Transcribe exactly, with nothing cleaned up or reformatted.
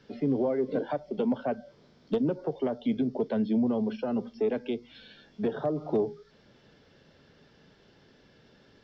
سین غواړي تر هڅو د مخه د نه پخلا کېدونکو تنظیمونو او مشرانو په څیره کې د خلکو